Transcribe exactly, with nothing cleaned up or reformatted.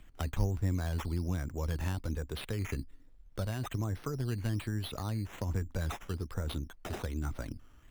I told him as we went what had happened at the station, but as to my further adventures, I thought it best for the present to say nothing.